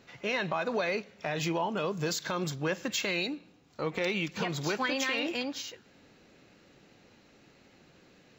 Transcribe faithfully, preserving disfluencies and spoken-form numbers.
And by the way, as you all know, this comes with the chain. Okay, it comes yep, with the chain. twenty-nine inch